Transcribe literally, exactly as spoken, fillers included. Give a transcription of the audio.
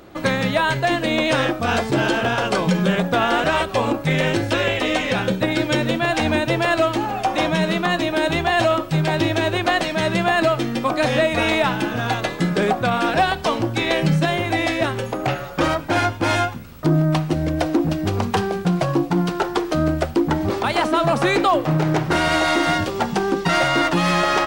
Que ya tenía pasará, ¿dónde estará? ¿Con quién se iría? Dime, dime, dime, dímelo. Dime, dime, dime, dímelo. Dime, dime, dime, dime, dímelo. ¿Con quién se iría? ¿Dónde estará? ¿Con quién se iría? ¡Vaya sabrosito!